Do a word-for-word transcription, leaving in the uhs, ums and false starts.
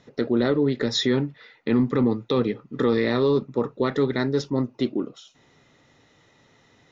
espectacular ubicación en un promontorio, rodeado por cuatro grandes montículos.